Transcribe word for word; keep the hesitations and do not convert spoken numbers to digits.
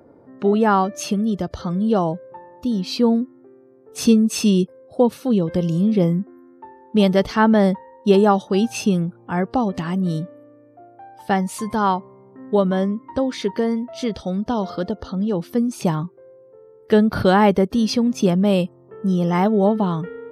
不要请你的朋友、弟兄、亲戚或富有的邻人，免得他们也要回请而报答你。反思到，我们都是跟志同道合的朋友分享，跟可爱的弟兄姐妹你来我往，